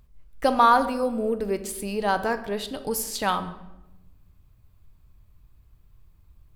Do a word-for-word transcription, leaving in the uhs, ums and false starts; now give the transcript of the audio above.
ਕਮਾਲ ਦਿਓ ਮੂਡ ਵਿੱਚ ਸੀ ਰਾਧਾ ਕ੍ਰਿਸ਼ਨ ਉਸ ਸ਼ਾਮ.